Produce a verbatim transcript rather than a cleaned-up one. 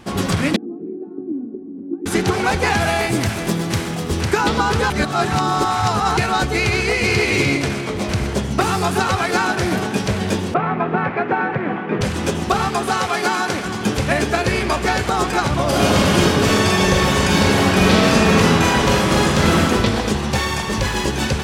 Si tú me quieres, como yo que estoy yo, quiero aquí. Vamos a bailar, vamos a cantar, vamos a bailar este ritmo que tocamos.